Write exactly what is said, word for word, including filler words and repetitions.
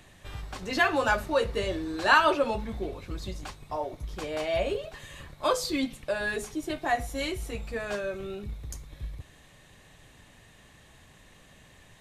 Déjà, mon afro était largement plus court. Je me suis dit, ok. Ensuite, euh, ce qui s'est passé, c'est que...